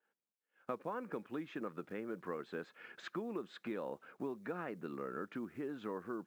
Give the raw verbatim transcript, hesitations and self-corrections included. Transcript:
Upon completion of the payment process, School of Skill will guide the learner to his or her